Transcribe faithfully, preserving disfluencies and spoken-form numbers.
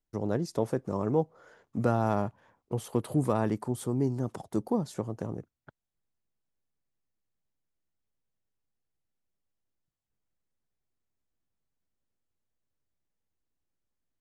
journaliste, en fait, normalement, bah, on se retrouve à aller consommer n'importe quoi sur Internet.